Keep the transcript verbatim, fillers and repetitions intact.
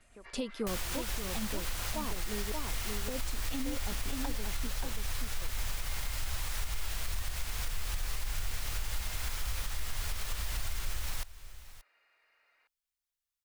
Take your book and go quietly without to any of the other people.